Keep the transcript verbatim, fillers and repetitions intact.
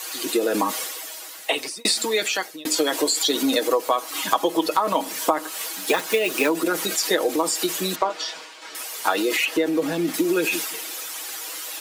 dilemat. Existuje však něco jako střední Evropa? A pokud ano, pak jaké geografické oblasti k ní patří? A ještě mnohem důležitěji,